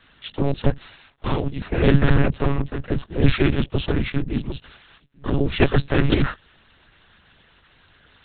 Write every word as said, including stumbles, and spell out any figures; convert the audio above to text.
что это у них реально такое решение, спасающее бизнес, а у всех остальных